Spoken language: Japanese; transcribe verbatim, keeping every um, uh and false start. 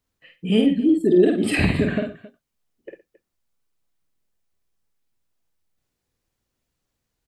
えー、どうするみたいな。